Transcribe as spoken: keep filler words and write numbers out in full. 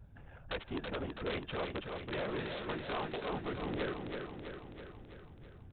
I see that a great job, but there is result over here.